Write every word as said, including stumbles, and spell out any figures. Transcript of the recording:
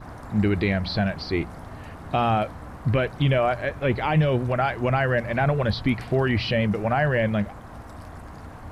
into a damn Senate seat. Uh, but you know, I, like I know when I when I ran, and I don't want to speak for you, Shane, but when I ran, like